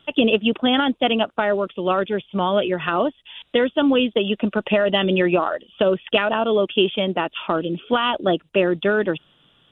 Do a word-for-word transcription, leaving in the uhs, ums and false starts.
Second, if you plan on setting up fireworks large or small at your house, there's some ways that you can prepare them in your yard. So scout out a location that's hard and flat, like bare dirt or